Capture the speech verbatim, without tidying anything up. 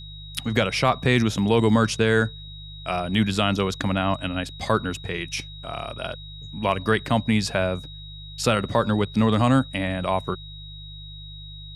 We've got a shop page with some logo merch there. Uh, new designs always coming out, and a nice partners page uh, that a lot of great companies have decided to partner with the Northern Hunter and offer